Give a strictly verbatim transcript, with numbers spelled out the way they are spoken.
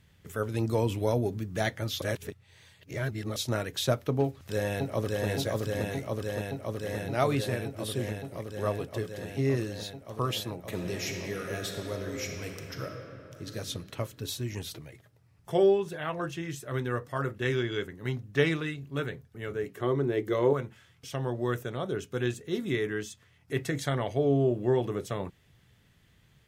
If everything goes well, we'll be back on set. Yeah, that's not acceptable. Then other than other than other than other than now he's had a decision relative to his personal condition here as to whether he should make the trip. He's got some tough decisions to make. Colds, allergies, I mean, they're a part of daily living. I mean, daily living. You know, they come and they go, and some are worse than others. But as aviators, it takes on a whole world of its own.